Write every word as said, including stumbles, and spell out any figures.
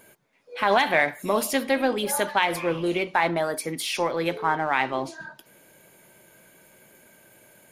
However, most of the relief supplies were looted by militants shortly upon arrival.